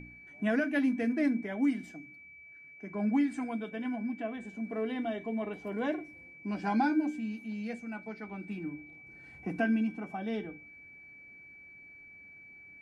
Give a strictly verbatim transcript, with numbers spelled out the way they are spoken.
Ni hablar que al intendente, a Wilson, que con Wilson cuando tenemos muchas veces un problema de cómo resolver, nos llamamos y, y es un apoyo continuo. Está el ministro Falero.